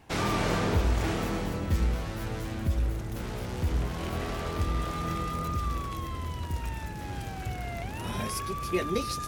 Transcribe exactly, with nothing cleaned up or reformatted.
Es gibt hier nichts